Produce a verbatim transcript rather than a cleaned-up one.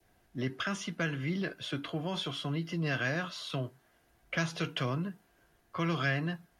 Les principales villes se trouvant sur son itinéraire sont Casterton, Coleraine,